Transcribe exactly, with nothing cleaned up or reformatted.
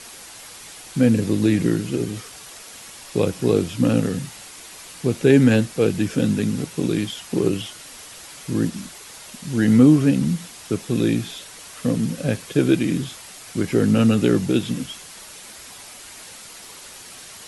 many of the leaders of Black Lives Matter. What they meant by defending the police was re- removing the police from activities which are none of their business.